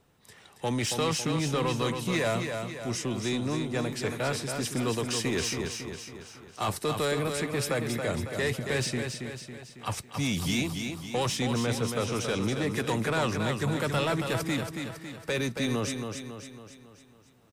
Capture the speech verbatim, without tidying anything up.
Ο μισθός σου είναι η δωροδοκία που σου δίνουν για να ξεχάσεις τις φιλοδοξίες σου. Αυτό το έγραψε και στα αγγλικά. Και έχει πέσει αυτή η γη, όσοι είναι μέσα στα social media και τον κράζουν και έχουν καταλάβει και αυτοί περί τίνος